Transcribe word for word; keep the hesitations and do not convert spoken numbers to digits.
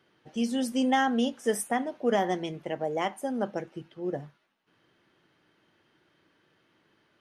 Els matisos dinàmics estan acuradament treballats en la partitura.